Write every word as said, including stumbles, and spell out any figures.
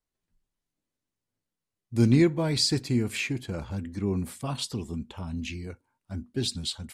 The nearby city of Shuta had grown faster than Tangier and business had